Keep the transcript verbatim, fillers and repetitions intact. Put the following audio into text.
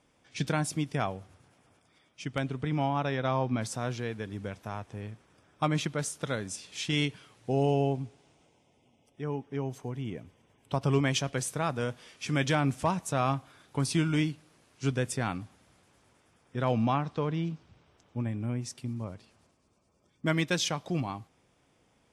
și transmiteau. Și pentru prima oară erau mesaje de libertate. Am ieșit pe străzi și o euforie. Toată lumea ieșea pe stradă și mergea în fața Consiliului Județean. Erau martorii unei noi schimbări. Mi-amintesc și acum